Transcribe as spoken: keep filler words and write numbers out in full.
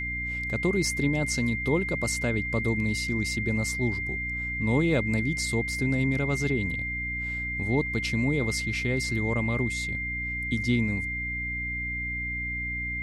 которые стремятся не только поставить подобные силы себе на службу, но и обновить собственное мировоззрение. Вот почему я восхищаюсь Леором Арусси, идейным